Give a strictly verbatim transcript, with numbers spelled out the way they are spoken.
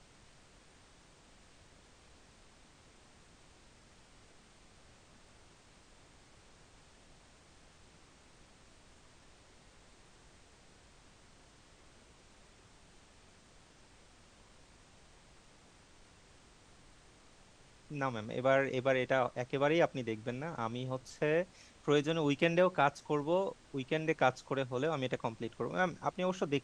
না ম্যাম, এবার এবার এটা একেবারেই আপনি দেখবেন না। আমি হচ্ছে প্রয়োজনে উইকেন্ডেও কাজ করব, উইকেন্ডে কাজ করে হলেও আমি এটা কমপ্লিট করবো ম্যাম। আপনি অবশ্য